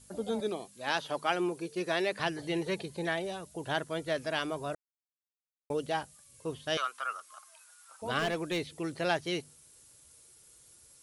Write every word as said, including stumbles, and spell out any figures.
सकाल मुझे खाने खाद्य जिनस किसी ना कुठार पंचायत आम घर मौजा खूब साई अंतर्गत गाँव में गोटे स्कूल थी